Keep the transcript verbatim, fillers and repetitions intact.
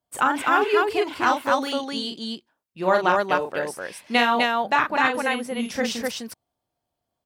on how you can healthily eat your leftovers. Now, now back when, back I was when I was in nutrition school,